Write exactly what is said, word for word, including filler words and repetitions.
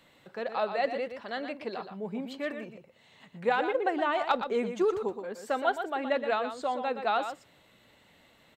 कर अवैध रेत खनन के खिलाफ मुहिम छेड़ दी है। ग्रामीण महिलाएं अब एकजुट होकर समस्त महिला ग्राम सौंगा विकास